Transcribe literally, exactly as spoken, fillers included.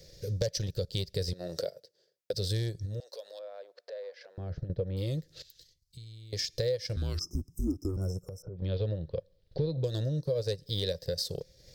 becsülik a kétkezi munkát. Tehát az ő munkamoráljuk teljesen más, mint a miénk, és teljesen más értelmezik azt, hogy mi az a munka. Korukban a munka az egy életre szól.